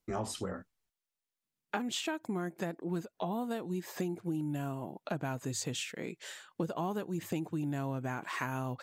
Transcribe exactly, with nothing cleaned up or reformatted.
elsewhere. I'm shocked, Mark, that with all that we think we know about this history, with all that we think we know about how